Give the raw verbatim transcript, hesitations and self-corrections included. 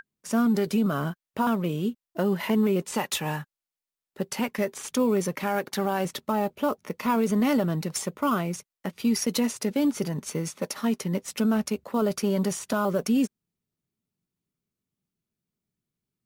Alexandre Dumas, Paris, O. Henry et cetera. Patekat's stories are characterized by a plot that carries an element of surprise, a few suggestive incidences that heighten its dramatic quality and a style that eases